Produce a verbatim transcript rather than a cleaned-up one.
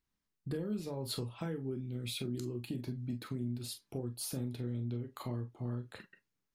There is also Highwood Nursery located between the sports centre and the car park.